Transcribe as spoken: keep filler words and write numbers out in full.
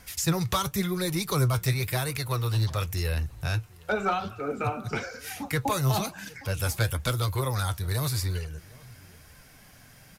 se non parti il lunedì con le batterie cariche quando devi partire, eh? Esatto, esatto. Che poi non so. Aspetta, aspetta, perdo ancora un attimo, vediamo se si vede.